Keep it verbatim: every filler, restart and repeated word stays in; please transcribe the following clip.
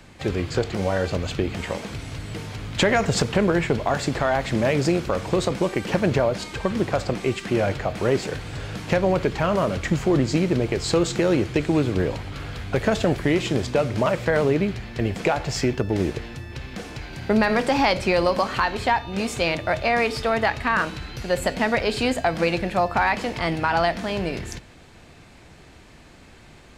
to the existing wires on the speed control. Check out the September issue of R C Car Action magazine for a close-up look at Kevin Jowett's totally custom H P I Cup Racer. Kevin went to town on a two forty Z to make it so scale you'd think it was real. The custom creation is dubbed My Fair Lady, and you've got to see it to believe it. Remember to head to your local hobby shop, newsstand, or air raid store dot com for the September issues of Radio Control Car Action and Model Airplane News.